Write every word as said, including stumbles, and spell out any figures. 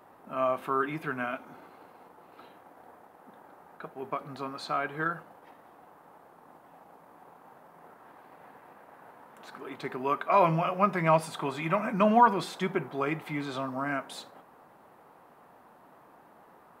uh, for Ethernet. A couple of buttons on the side here. Let's let you take a look. Oh, and one, one thing else that's cool is that you don't have no more of those stupid blade fuses on ramps.